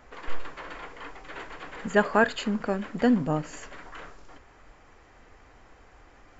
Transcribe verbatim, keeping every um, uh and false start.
захарченко донбасс